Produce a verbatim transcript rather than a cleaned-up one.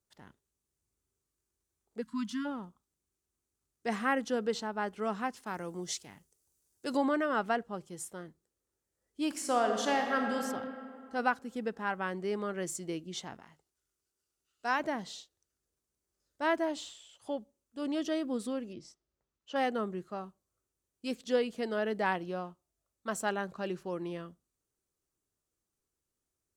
به کجا؟ به هر جا بشود راحت فراموش کرد. به گمانم اول پاکستان. یک سال، شاید هم دو سال، تا وقتی که به پرونده ما رسیدگی شود. بعدش؟ بعدش خب دنیا جای بزرگی است. شاید آمریکا. یک جایی کنار دریا. مثلا کالیفرنیا.